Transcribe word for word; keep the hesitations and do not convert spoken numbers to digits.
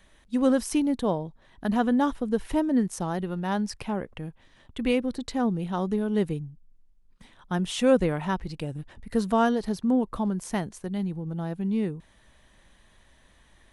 You will have seen it all, and have enough of the feminine side of a man's character to be able to tell me how they are living. I am sure they are happy together, because Violet has more common sense than any woman I ever knew.